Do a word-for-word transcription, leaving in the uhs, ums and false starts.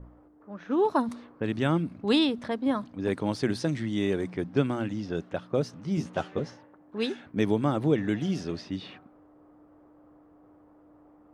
Bonjour. Vous allez bien? Oui, très bien. Vous avez commencé le cinq juillet avec deux mains lisent Tarkos, disent Tarkos, Oui. mais vos mains à vous, elles le lisent aussi.